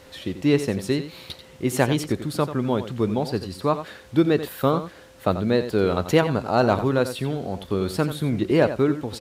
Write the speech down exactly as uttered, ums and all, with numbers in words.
chez T S M C, et ça risque tout simplement et tout bonnement, cette histoire, de mettre fin, enfin de mettre un terme à la relation entre Samsung et Apple pour